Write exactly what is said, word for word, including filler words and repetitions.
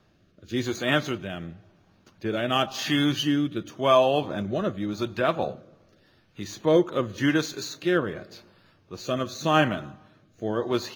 Jesus answered them, "Did I not choose you, the twelve, and one of you is a devil?" He spoke of Judas Iscariot, the son of Simon, for it was